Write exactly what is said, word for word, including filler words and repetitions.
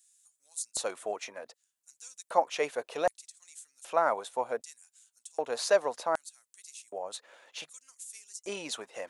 wasn't so fortunate, and though the cockchafer collected honey from the flowers for her dinner and told her several times how pretty she was, she could not feel at ease with him.